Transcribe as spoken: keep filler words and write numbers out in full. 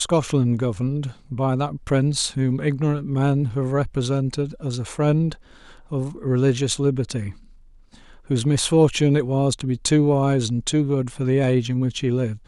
Scotland governed by that prince whom ignorant men have represented as a friend of religious liberty, whose misfortune it was to be too wise and too good for the age in which he lived.